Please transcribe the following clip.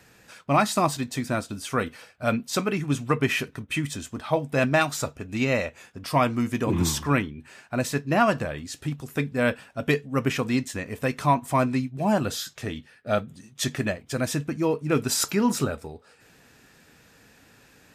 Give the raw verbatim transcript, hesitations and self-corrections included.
When I started in two thousand three, um, somebody who was rubbish at computers would hold their mouse up in the air and try and move it on mm. the screen. And I said, nowadays, people think they're a bit rubbish on the internet if they can't find the wireless key um, to connect. And I said, but you're, you know, the skills level